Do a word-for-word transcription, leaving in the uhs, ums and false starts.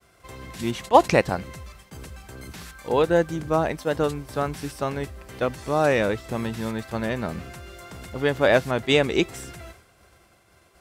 Wie Sportklettern. Oder die war in zwanzig zwanzig Sonic dabei, aber ich kann mich nur nicht dran erinnern. Auf jeden Fall erstmal B M X.